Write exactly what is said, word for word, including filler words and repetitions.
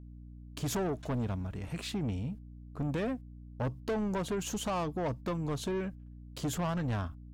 기소권이란 말이에요. 핵심이. 근데 어떤 것을 수사하고 어떤 것을 기소하느냐.